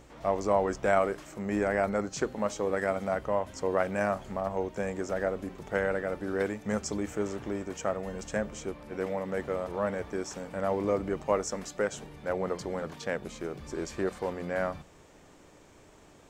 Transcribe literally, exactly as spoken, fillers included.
I was always doubted. For me, I got another chip on my shoulder I got to knock off. So right now, my whole thing is I got to be prepared. I got to be ready mentally, physically to try to win this championship. If they want to make a run at this, and, and I would love to be a part of something special. That window to win the championship is here for me now.